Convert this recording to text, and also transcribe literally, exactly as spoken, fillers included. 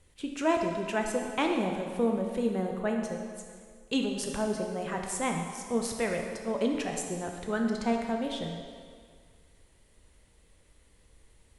She dreaded addressing any of her former female acquaintance, even supposing they had sense or spirit or interest enough to undertake her mission.